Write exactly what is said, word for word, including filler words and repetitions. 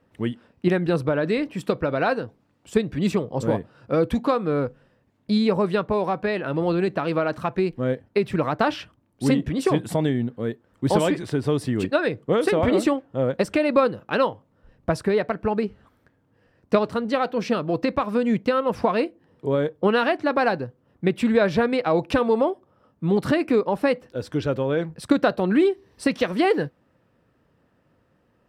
Oui. Il aime bien se balader, tu stoppes la balade, c'est une punition en soi. Ouais. Euh, tout comme euh, il revient pas au rappel, à un moment donné, tu arrives à l'attraper ouais. et tu le rattaches, oui. c'est une punition. C'est, c'en est une, oui. Oui, c'est Ensuite, vrai que c'est ça aussi, oui. Tu, non mais, ouais, c'est, c'est une vrai, punition. Ouais. Ah ouais. Est-ce qu'elle est bonne ? Ah non, parce qu'il n'y a pas le plan B. Tu es en train de dire à ton chien, bon, t'es parvenu, t'es un enfoiré, ouais. on arrête la balade. Mais tu lui as jamais, à aucun moment, montré que, en fait... Est-ce que j'attendais ? Ce que t'attends de lui, c'est qu'il revienne